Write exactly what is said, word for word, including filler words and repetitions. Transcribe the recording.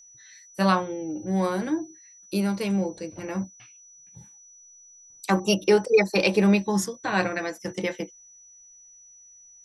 sei lá, um, um ano e não tem multa, entendeu? É o que eu teria feito, é que não me consultaram, né? Mas o que eu teria feito